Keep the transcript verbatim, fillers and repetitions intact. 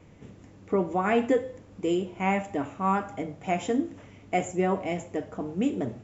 provided they have the heart and passion as well as the commitment